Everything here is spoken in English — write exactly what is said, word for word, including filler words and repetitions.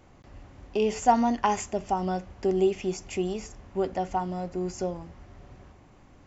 If someone asked the farmer to leave his trees, would the farmer do so?